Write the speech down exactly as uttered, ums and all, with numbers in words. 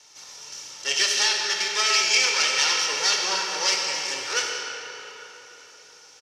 They just happen to be right here right now, so right where I'm right can drift.